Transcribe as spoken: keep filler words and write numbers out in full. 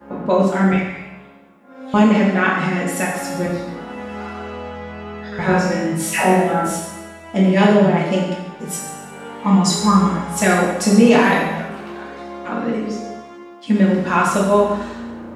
both are married. One had not had sex with her husband in seven months, and the other one, I think, it's almost four months. So to me, I, it was humanly possible.